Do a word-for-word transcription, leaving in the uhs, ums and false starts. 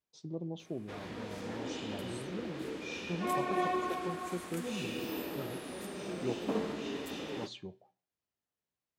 Nasılları nasıl oluyor abi yani? Nasıl yani? İzliyor mu? Hı hı. Kanka çok çok çok çok sevdim mi? Evet. Yok. Nasıl yok?